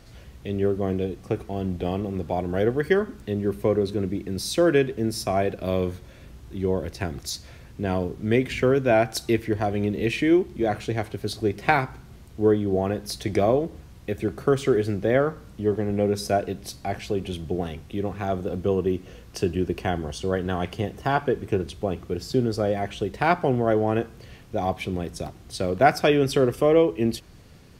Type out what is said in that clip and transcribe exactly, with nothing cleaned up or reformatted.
and you're going to click on Done on the bottom right over here, and your photo is going to be inserted inside of your attempts. Now, make sure that if you're having an issue, you actually have to physically tap where you want it to go. If your cursor isn't there, you're going to notice that it's actually just blank. You don't have the ability to do the camera. So right now I can't tap it because it's blank, but as soon as I actually tap on where I want it, the option lights up. So that's how you insert a photo into